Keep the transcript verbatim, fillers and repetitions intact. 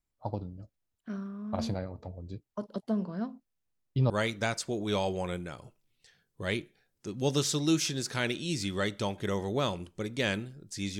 하거든요. 아, 아시나요? 어떤 건지? 어, 어떤 거요? Right? That's what we all want to know, right? The, well, the solution is kind of easy, right? Don't get overwhelmed. But again, it's easier